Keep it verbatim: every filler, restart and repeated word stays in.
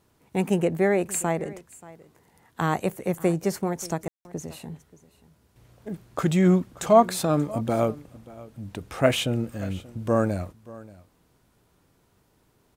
and can get very excited uh, if, if they just weren't stuck in this position. Could you talk some about depression and burnout?